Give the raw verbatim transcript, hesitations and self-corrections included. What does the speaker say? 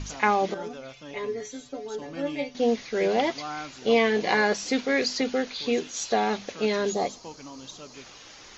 album, and this is the one that we're making through it, and uh, super super cute stuff, and uh,